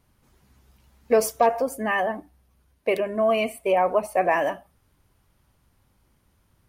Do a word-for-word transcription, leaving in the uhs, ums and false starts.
Los patos nadan, pero no es de agua salada.